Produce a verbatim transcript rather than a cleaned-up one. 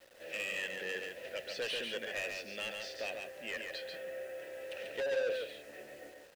and an obsession that has not stopped yet. Yes.